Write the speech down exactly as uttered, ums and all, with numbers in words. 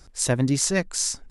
seventy-six.